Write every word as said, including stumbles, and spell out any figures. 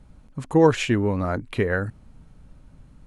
Of course she will not care.